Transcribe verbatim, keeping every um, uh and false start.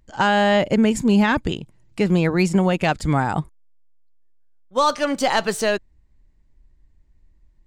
uh, it makes me happy. Gives me a reason to wake up tomorrow. Welcome to episode